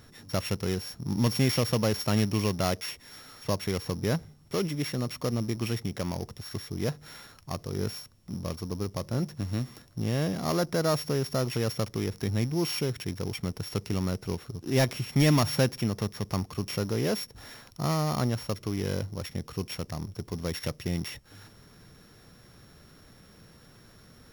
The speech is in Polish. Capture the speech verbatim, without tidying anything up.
Zawsze to jest, mocniejsza osoba jest w stanie dużo dać słabszej osobie. To dziwię się na przykład na biegu rzeźnika mało kto stosuje, a to jest bardzo dobry patent, mhm. nie? Ale teraz to jest tak, że ja startuję w tych najdłuższych, czyli załóżmy te sto kilometrów. Jak ich nie ma setki, no to co tam krótszego jest, a Ania startuje właśnie krótsze tam typu dwadzieścia pięć.